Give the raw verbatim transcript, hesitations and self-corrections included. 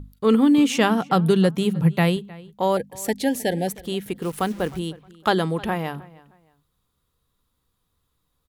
उन्होंने शाह अब्दुल लतीफ़ भट्टाई और सचल सरमस्त की फ़िक्र फ़न पर भी कलम उठाया।